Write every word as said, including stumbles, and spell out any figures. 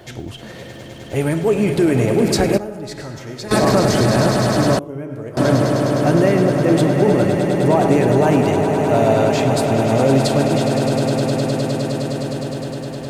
He went, what are you doing here? We've taken over this country. It's our country now. You might remember it. And then there was a woman right there, a lady. Uh, she must have been in her early twenties.